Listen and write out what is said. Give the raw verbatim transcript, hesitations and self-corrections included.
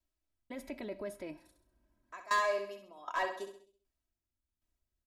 Este que le cueste. Acá el mismo, al que